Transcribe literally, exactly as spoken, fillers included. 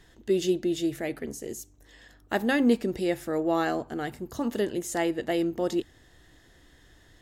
bougie bougie fragrances. I've known Nick and Pia for a while, and I can confidently say that they embody